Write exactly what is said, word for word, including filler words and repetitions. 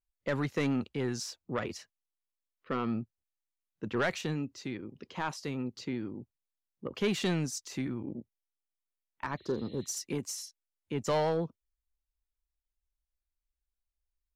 everything is right, from the direction to the casting to locations to acting. It's it's it's all